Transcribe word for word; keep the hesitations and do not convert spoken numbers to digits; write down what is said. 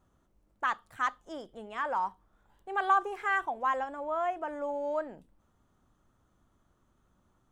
ตัดคัดอีกอย่างเงี้ยเหรอนี่มันรอบที่ห้าของวันแล้วนะเว้ยบอลลูน